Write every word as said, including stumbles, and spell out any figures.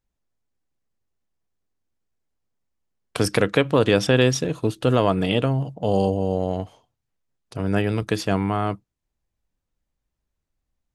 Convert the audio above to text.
Pues creo que podría ser ese, justo el habanero, o también hay uno que se llama